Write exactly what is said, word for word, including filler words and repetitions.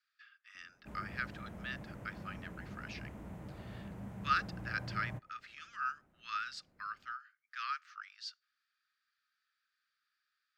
and I have to admit, I find it refreshing. But that type of humor was Arthur Godfrey's.